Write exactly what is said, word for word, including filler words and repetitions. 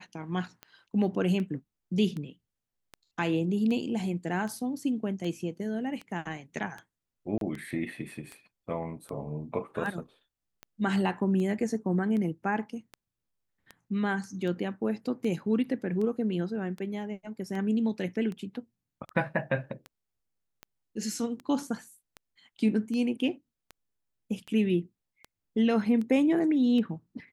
gastar más. Como por ejemplo, Disney. Ahí en Disney las entradas son cincuenta y siete dólares cada entrada. Uy, sí, sí, sí, sí. Son, son Claro. costosas. Más la comida que se coman en el parque. Más yo te apuesto, te juro y te perjuro que mi hijo se va a empeñar de, aunque sea mínimo tres peluchitos. Esas son cosas que uno tiene que escribir. Los empeños de mi hijo.